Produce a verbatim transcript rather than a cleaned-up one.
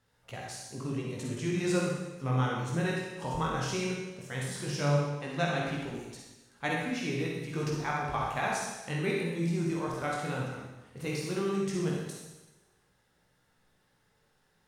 podcasts, including Intimate Judaism, The Maimonides Minute, Chochmat Nashim, The Franciscan Show, and Let My People Eat. I'd appreciate it if you go to Apple Podcasts and rate and review The Orthodox Conundrum. It takes literally two minutes.